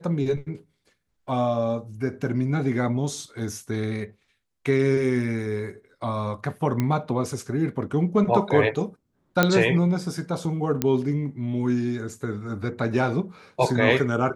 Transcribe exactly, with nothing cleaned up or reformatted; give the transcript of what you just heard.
también ah, determina, digamos, este, qué, ah, qué formato vas a escribir, porque un cuento Ok, corto, tal vez sí, no necesitas un world building muy este, de- detallado, ok, sino generar